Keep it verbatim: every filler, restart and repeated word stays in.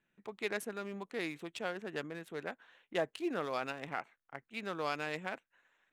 tipo quiere hacer lo mismo que hizo Chávez allá en Venezuela y aquí no lo van a dejar, aquí no lo van a dejar